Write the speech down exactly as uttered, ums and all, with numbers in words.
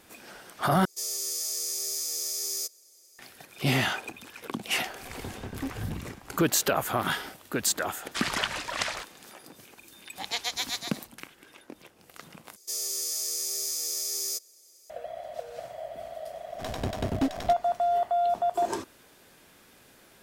Huh? Yeah. Yeah. Good stuff, huh? Good stuff.